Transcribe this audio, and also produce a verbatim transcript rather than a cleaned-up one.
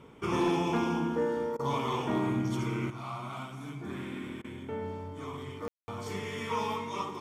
걸어온 줄 알았는데 여기까지 온 것도